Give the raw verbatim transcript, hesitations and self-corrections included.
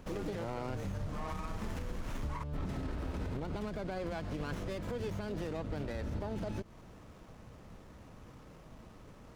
またまただいぶ空きましてくじさんじゅうろっぷんです。とんかつ